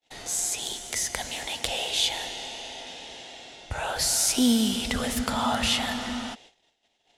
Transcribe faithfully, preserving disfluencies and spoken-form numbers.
seeks communication. Proceed with caution.